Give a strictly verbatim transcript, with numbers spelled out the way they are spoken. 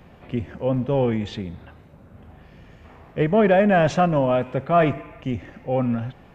kaikki on toisin. Ei voida enää sanoa, että kaikki on